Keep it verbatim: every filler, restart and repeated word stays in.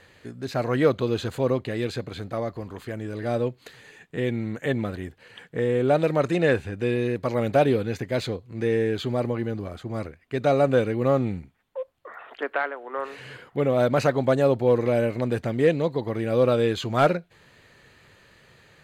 desarrolló todo ese foro que ayer se presentaba con Rufián y Delgado en, en Madrid. Eh, Lander Martínez, de parlamentario, en este caso, de Sumar Mugimendua. Sumar, ¿qué tal, Lander? Egunon. ¿Qué tal, Egunon? Bueno, además acompañado por Hernández también, ¿no? Co-coordinadora de Sumar.